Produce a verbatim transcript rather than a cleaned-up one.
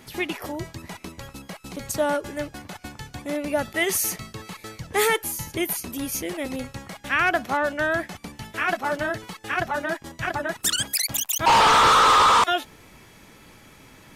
It's pretty cool. It's uh, and then, and then we got this. That's it's decent. I mean, howdy partner, howdy partner, howdy partner, howdy partner.